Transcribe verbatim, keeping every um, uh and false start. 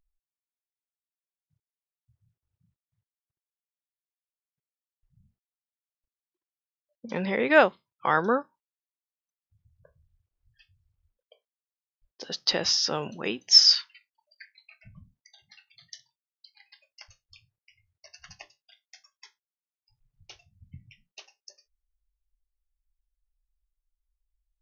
And here you go. Armor. Let's test some weights.